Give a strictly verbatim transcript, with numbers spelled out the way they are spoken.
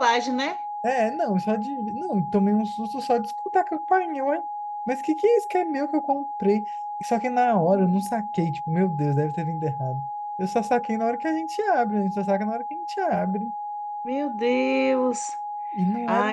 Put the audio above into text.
Laje, né? É, não, só de. Não, tomei um susto só de escutar a campainha, ué. Mas o que que é isso que é meu que eu comprei? Só que na hora eu não saquei, tipo, meu Deus, deve ter vindo errado. Eu só saquei na hora que a gente abre, a gente só saca na hora que a gente abre. Meu Deus. E não era.